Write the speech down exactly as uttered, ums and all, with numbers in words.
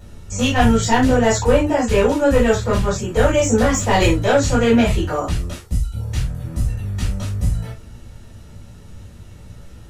Sigan usando las cuentas de uno de los compositores más talentosos de México.